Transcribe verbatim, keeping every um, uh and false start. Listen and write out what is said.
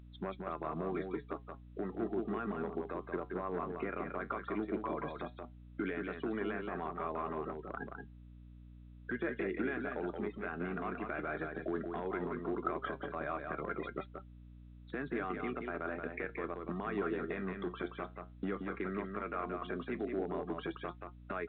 Vastaavaa mullistusta, kun huhut maailmanlopulta ottivat vallan kerran tai kaksi lukukaudessa, yleensä suunnilleen samaa kaavaa noudattaen. Kyse ei yleensä ollut mistään niin arkipäiväisestä kuin auringon purkauksesta tai asteroidista. Sen sijaan iltapäivälehdet kertoivat Maijojen ennustuksesta, jossakin Nostradamuksen sivuhuomautuksessa tai